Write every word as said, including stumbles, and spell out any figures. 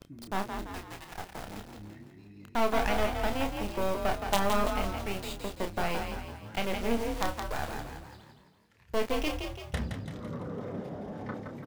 However, I know plenty of people that follow and preach this advice, and it really helps them. So I think it